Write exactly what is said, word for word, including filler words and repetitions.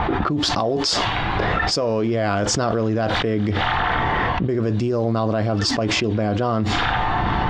coops out. So yeah, it's not really that big, big of a deal now that I have the Spike Shield badge on.